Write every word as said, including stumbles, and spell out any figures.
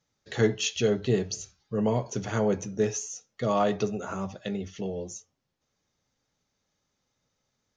Coach Joe Gibbs remarked of Howard, "This guy doesn't have any flaws".